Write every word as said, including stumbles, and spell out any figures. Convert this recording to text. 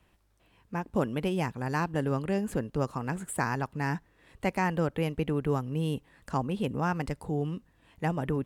มรรคผลไม่ได้อยากละลาบละล้วงเรื่องส่วนตัวของนักศึกษาหรอกนะแต่การโดดเรียนไปดูดวงนี่เขาไม่เห็นว่ามันจะคุ้มแล้วหมอดู